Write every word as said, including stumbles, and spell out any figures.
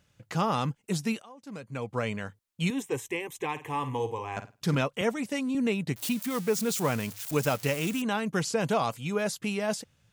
Com is the ultimate no-brainer. Use the Stamps dot com mobile app to mail everything you need to keep your business running with up to eighty-nine percent off U S P S